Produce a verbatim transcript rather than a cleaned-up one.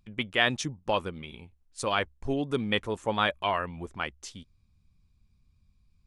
It began to bother me, so I pulled the metal from my arm with my teeth.